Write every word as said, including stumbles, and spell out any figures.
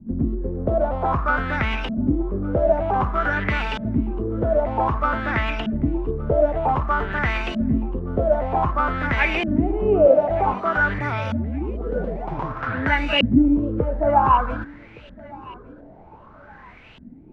Lamborghini, Ferrari.